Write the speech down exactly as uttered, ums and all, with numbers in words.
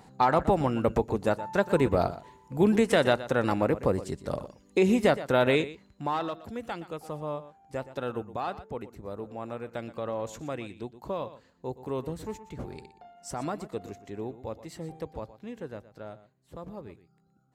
आड़प मंडप को यात्रा करिबा गुंडीचा यात्रा नाम परिचित। एही यात्रा रे माँ लक्ष्मी तांक सह यात्रारू बाद पड़िथिबारु मनरे तांकर असुमारी दुख और क्रोध सृष्टि हुए। सामाजिक दृष्टि पति सहित पत्नीर यात्रा स्वाभाविक।